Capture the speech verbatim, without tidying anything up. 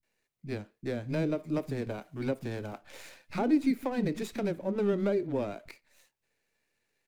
Yeah, yeah. No, love, love to hear that. We love to hear that. How did you find it? Just kind of on the remote work.